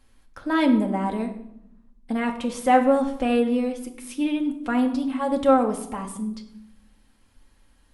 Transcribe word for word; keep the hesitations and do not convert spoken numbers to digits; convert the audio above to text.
climbed the ladder, and after several failures succeeded in finding how the door was fastened.